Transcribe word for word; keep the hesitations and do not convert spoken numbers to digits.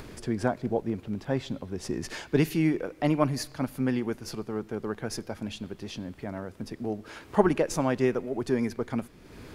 to exactly what the implementation of this is. But if you, anyone who's kind of familiar with the sort of the, the, the recursive definition of addition in Peano arithmetic will probably get some idea that what we're doing is we're kind of